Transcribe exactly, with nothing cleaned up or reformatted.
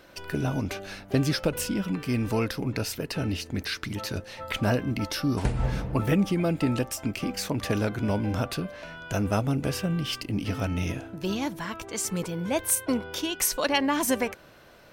gelaunt. Wenn sie spazieren gehen wollte und das Wetter nicht mitspielte, knallten die Türen. Und wenn jemand den letzten Keks vom Teller genommen hatte, dann war man besser nicht in ihrer Nähe. Wer wagt es mir, den letzten Keks vor der Nase weg?